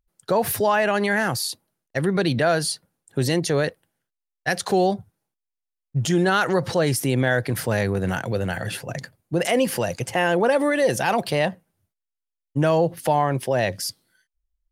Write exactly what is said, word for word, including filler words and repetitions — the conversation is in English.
Go fly it on your house. Everybody does who's into it. That's cool. Do not replace the American flag with an with an Irish flag. With any flag, Italian, whatever it is. I don't care. No foreign flags.